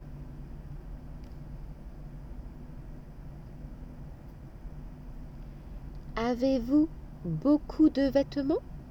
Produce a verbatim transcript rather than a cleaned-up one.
Avez-vous beaucoup de vêtements ?